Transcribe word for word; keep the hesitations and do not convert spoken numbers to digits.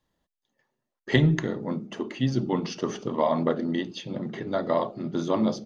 Pinke und türkise Buntstifte waren bei den Mädchen im Kindergarten besonders